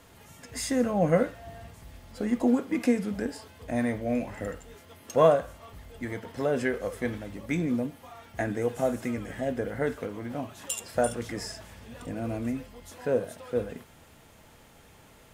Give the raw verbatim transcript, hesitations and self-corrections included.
This shit don't hurt. So you can whip your kids with this and it won't hurt. But you get the pleasure of feeling like you're beating them, and they'll probably think in their head that it hurts, but it really don't. This fabric is, you know what I mean? Feel that, feel that.